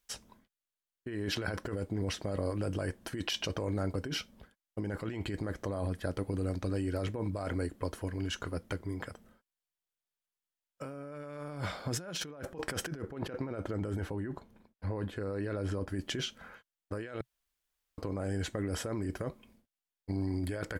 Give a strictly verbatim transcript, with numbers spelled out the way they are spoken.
és lehet követni most már a Ledlight Twitch csatornánkat is, aminek a linkét megtalálhatjátok oda lent a leírásban, bármelyik platformon is követtek minket. Az első live podcast időpontját menetrendezni fogjuk, hogy jelezze a Twitch is. De a jelen csatornáján is meg lesz említve. Gyertek